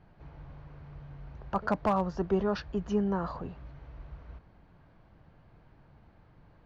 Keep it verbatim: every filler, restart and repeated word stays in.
пока паузу берешь иди нахуй